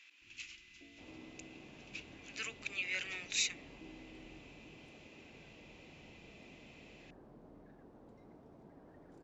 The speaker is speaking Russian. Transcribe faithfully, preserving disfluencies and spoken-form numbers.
Друг не вернулся.